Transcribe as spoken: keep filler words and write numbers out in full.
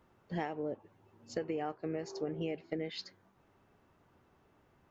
"Tablet," said the alchemist when he had finished.